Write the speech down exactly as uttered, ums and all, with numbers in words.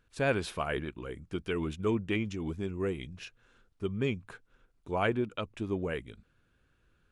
Satisfied at length that there was no danger within range, the mink glided up to the wagon.